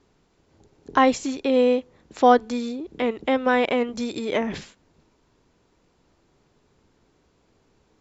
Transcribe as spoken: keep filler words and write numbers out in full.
I C A four D and M I N D E F